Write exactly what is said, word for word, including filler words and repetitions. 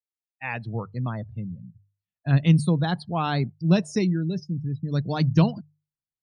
ads work, in my opinion. Uh, and so that's why, let's say you're listening to this and you're like, well, I don't